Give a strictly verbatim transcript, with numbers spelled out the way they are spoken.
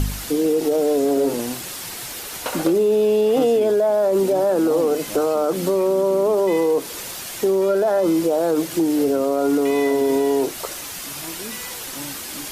Bilanjanur sobo sulanjang piroluk